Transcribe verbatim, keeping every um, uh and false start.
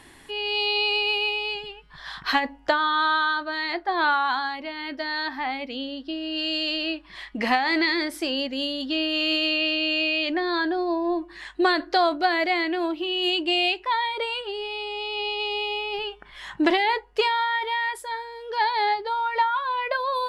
ಹತ್ತಾವತಾರದ ಹರಿಯೇ ಘನಸಿರಿಯೇ ನಾನು ಮತ್ತೊಬ್ಬರನು ಹೀಗೆ ಕರೆಯೇ ಭೃತ್ಯರ ಸಂಗದೊಳಾಡು